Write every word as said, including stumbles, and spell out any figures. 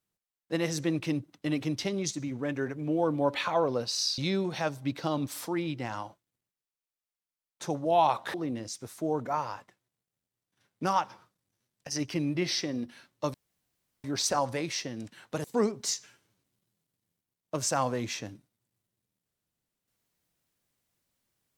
then it has been, con- and it continues to be rendered more and more powerless. You have become free now to walk in holiness before God, not as a condition of your salvation, but a fruit of salvation.